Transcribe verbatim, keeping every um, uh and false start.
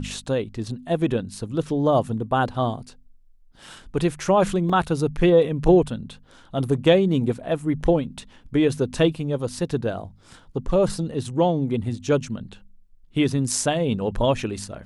state is an evidence of little love and a bad heart. But if trifling matters appear important, and the gaining of every point be as the taking of a citadel, the person is wrong in his judgment. He is insane or partially so.